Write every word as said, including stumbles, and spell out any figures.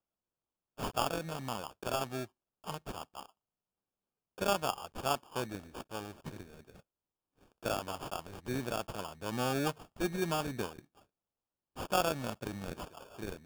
Sarna mala travu a trapa. Trava a trap sedeli spolu v prírode. Trava sa vždy vracala domov, keď ju mali dojsť. Starena priniesla